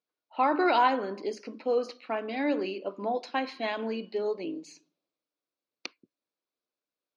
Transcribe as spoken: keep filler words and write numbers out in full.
Harbour Island is composed primarily of multi-family buildings.